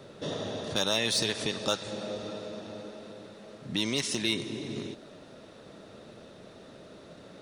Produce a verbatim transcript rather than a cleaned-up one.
فلا يسرف في القتل بمثل